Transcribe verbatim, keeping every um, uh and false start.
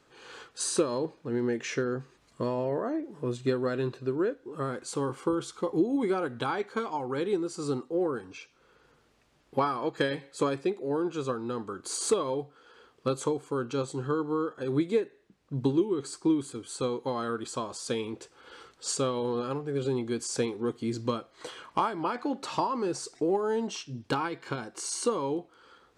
So let me make sure. All right, let's get right into the rip. All right, so our first card. Ooh, we got a die cut already, and this is an orange. Wow, okay. So I think oranges are numbered. So let's hope for a Justin Herbert. We get blue exclusive. So, oh, I already saw a Saint. So I don't think there's any good Saint rookies. But, all right, Michael Thomas orange die cut. So